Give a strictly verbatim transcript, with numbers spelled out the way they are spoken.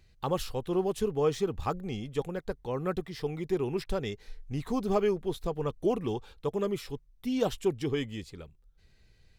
আমার সতেরো বছর বয়সের ভাগ্নি যখন একটা কর্ণাটকী সঙ্গীতের অনুষ্ঠানে নিখুঁতভাবে উপস্থাপনা করল তখন আমি সত্যিই আশ্চর্য হয়ে গিয়েছিলাম।